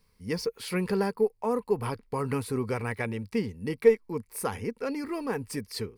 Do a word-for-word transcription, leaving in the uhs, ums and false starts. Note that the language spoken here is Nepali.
यस शृङ्खलाको अर्को भाग पढ्न सुरु गर्नाका निम्ति निकै उत्साहित अनि रोमाञ्चित छु!